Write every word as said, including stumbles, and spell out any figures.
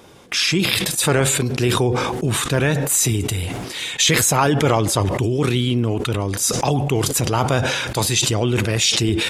Geschichte zu veröffentlichen auf der C D. Sich selber als Autorin oder als Autor zu erleben, das ist die allerbeste